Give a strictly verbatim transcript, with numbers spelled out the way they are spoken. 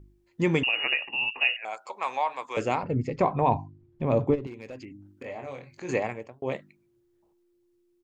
Như mình bảo với món này là cốc nào ngon mà vừa giá thì mình sẽ chọn, đúng không? Nhưng mà ở quê thì người ta chỉ rẻ thôi, cứ rẻ là người ta mua ấy.